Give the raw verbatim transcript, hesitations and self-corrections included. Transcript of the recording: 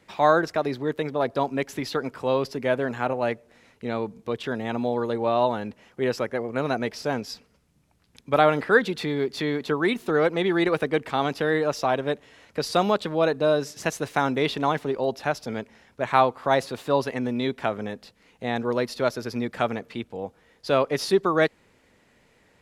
hard. It's got these weird things about like don't mix these certain clothes together and how to like, you know, butcher an animal really well. And we just like, well, none of that makes sense. But I would encourage you to to to read through it, maybe read it with a good commentary aside of it, because so much of what it does sets the foundation not only for the Old Testament, but how Christ fulfills it in the New Covenant and relates to us as his new covenant people. So it's super rich.